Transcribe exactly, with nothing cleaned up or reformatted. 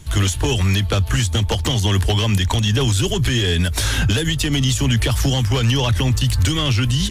que le sport n'ait pas plus d'importance dans le programme des candidats aux européennes. La huitième édition du Carrefour Emploi Niort Atlantique demain jeudi